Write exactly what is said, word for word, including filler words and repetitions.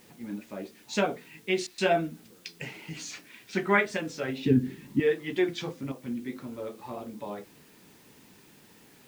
you in the face. So it's um, it's, it's a great sensation. You, you do toughen up and you become a hardened bike.